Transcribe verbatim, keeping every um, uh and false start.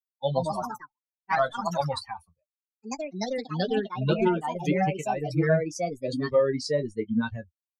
Almost, almost, almost, half, almost, almost, almost half of it. Another, another, another, another big ticket item here, as we've already said, is they do not have